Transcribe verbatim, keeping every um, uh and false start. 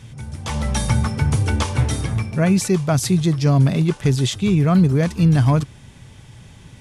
رئیس بسیج جامعه پزشکی ایران میگوید این نهاد